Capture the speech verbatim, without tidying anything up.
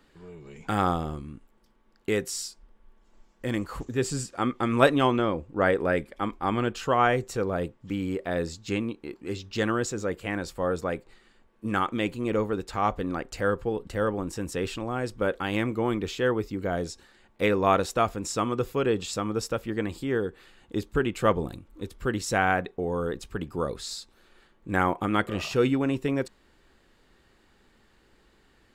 Absolutely. Um, it's an inc- this is I'm I'm letting y'all know, right? Like I'm I'm gonna try to like be as gen as generous as I can as far as like not making it over the top and like terrible terrible and sensationalized, but I am going to share with you guys a lot of stuff, and some of the footage, some of the stuff you're gonna hear is pretty troubling. It's pretty sad, or it's pretty gross. Now, I'm not gonna show you anything that's